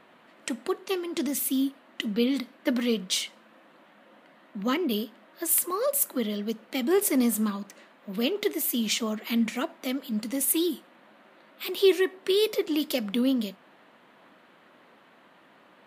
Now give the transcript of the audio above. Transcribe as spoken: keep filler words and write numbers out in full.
to put them into the sea to build the bridge. One day, a small squirrel with pebbles in his mouth went to the seashore and dropped them into the sea. And he repeatedly kept doing it.